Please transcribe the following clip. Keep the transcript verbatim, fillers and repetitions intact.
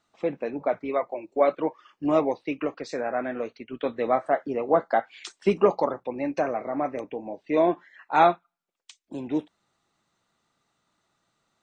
oferta educativa con cuatro nuevos ciclos que se darán en los institutos de Baza y de Huesca, ciclos correspondientes a las ramas de automoción, a industria